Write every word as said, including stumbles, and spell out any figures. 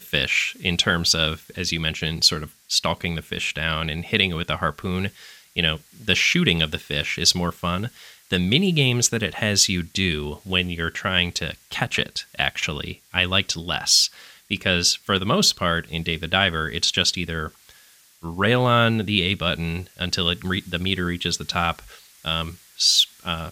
fish in terms of, as you mentioned, sort of stalking the fish down and hitting it with a harpoon. You know, the shooting of the fish is more fun. The mini games that it has you do when you're trying to catch it, actually, I liked less. Because for the most part, in Dave the Diver, it's just either rail on the A button until it re- the meter reaches the top, um, uh,